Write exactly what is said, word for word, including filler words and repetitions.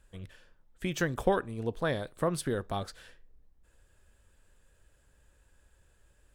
featuring Courtney LaPlante from Spirit Box.